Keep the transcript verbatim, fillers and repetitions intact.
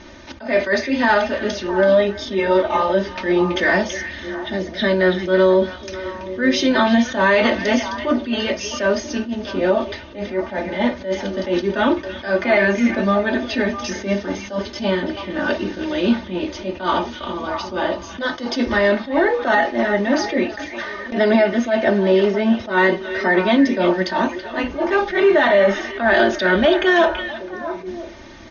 Okay, first we have this really cute olive green dress. It has kind of little ruching on the side. This would be so stinking cute if you're pregnant. This with a baby bump. Okay, this is the moment of truth to see if my self-tan came out evenly. We take off all our sweats. Not to toot my own horn, but there are no streaks. And then we have this like amazing plaid cardigan to go over top. Like, look how pretty that is. Alright, let's do our makeup.